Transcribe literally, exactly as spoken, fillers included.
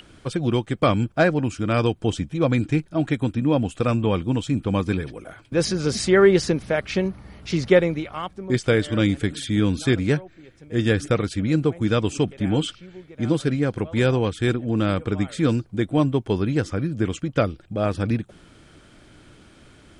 Aseguró que P A M ha evolucionado positivamente, aunque continúa mostrando algunos síntomas del ébola. Esta es una infección seria. Ella está recibiendo cuidados óptimos y no sería apropiado hacer una predicción de cuándo podría salir del hospital. Va a salir